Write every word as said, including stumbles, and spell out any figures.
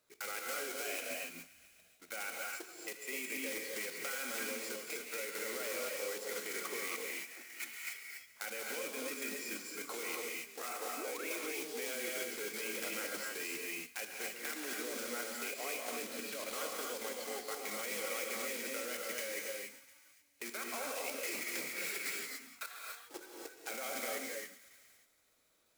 And I know then that it's either going to be a fan who wants to picture over the rail, or it's going to be the Queen. And it was in this instance the Queen. What he brings me over to me, Her Majesty, as the cameras are on Her Majesty, I come into the shot and I've still got my talk back in my ear and I can hear the director going, is that Ollie? And I'm going,